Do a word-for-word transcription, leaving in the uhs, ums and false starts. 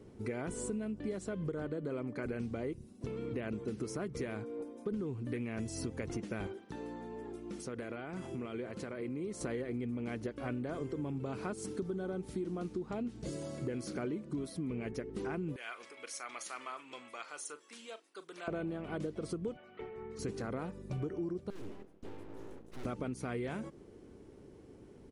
gas senantiasa berada dalam keadaan baik dan tentu saja penuh dengan sukacita. Saudara, melalui acara ini saya ingin mengajak Anda untuk membahas kebenaran firman Tuhan dan sekaligus mengajak Anda untuk bersama-sama membahas setiap kebenaran yang ada tersebut secara berurutan. Harapan saya,